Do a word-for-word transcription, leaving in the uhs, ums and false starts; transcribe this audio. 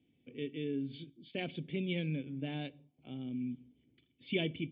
It is staff's opinion that um, C I P